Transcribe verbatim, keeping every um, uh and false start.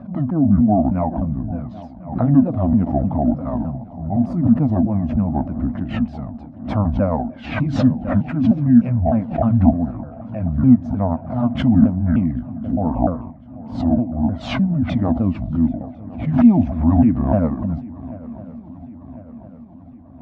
对钓鱼我有要控的呢，看着他们也疯狂的，我自己刚才问听到的这事情 ，turns out she said pictures of me in my underwear and nudes that are actually of me or her. So we're assuming she got those from Google. She feels really bad.